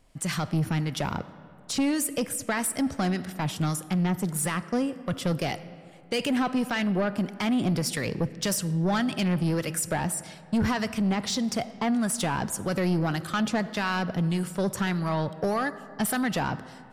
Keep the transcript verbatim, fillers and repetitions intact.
to help you find a job. Choose Express Employment Professionals, and that's exactly what you'll get. They can help you find work in any industry. With just one interview at Express, you have a connection to endless jobs, whether you want a contract job, a new full-time role, or a summer job.